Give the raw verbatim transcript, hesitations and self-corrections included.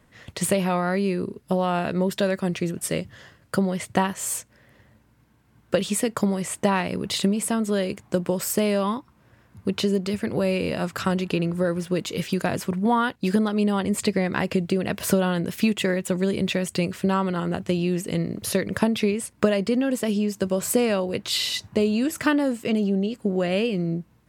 to say how are you. A lot, most other countries would say ¿Cómo estás? But he said ¿Cómo estai?, which to me sounds like the boseo, which is a different way of conjugating verbs, which if you guys would want, you can let me know on Instagram. I could do an episode on in the future. It's a really interesting phenomenon that they use in certain countries. But I did notice that he used the boseo, which they use kind of in a unique way in